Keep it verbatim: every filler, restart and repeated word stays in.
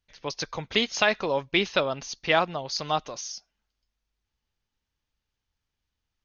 It was the complete cycle of Beethoven's piano sonatas.